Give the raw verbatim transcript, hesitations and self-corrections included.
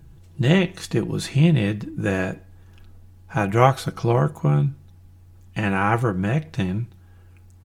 Next, it was hinted that hydroxychloroquine and ivermectin